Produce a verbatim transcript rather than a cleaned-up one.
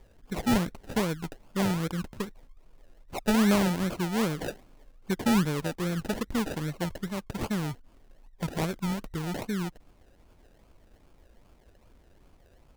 His heart throbbed downward and quick. Strong man as he was, he trembled at the anticipation of what he had to say. His heart might be received.